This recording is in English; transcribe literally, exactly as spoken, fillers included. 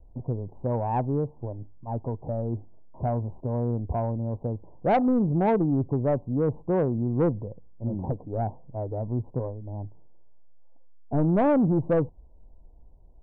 because it's so obvious when Michael Kay tells a story and Paul O'Neill says, that means more to you because that's your story, you lived it. And mm. it's like, yes, like every story, man. And then he says,